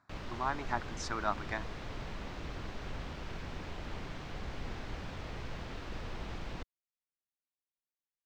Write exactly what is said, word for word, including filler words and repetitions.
The lining had been sewed up again.